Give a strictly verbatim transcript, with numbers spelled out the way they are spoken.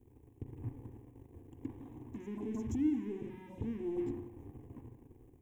Запусти